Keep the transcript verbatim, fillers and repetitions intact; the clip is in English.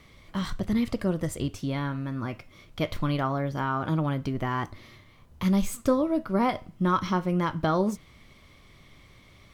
Ugh, but then I have to go to this A T M and like get twenty dollars out. I don't want to do that. And I still regret not having that Bell's.